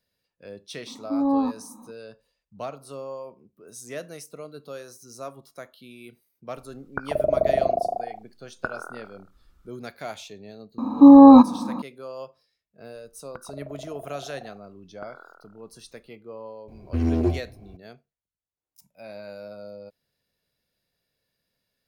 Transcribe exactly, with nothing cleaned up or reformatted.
cieśla to jest bardzo, z jednej strony to jest zawód taki bardzo niewymagający, tak jakby ktoś teraz, nie wiem, był na kasie, nie? No to było coś takiego, co, co nie budziło wrażenia na ludziach, to było coś takiego, oni byli biedni, nie? Eee...